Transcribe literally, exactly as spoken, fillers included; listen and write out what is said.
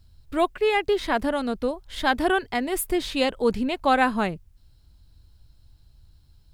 প্রক্রিয়াটি সাধারণত সাধারণ অ্যানেস্থেশিয়ার অধীনে করা হয়।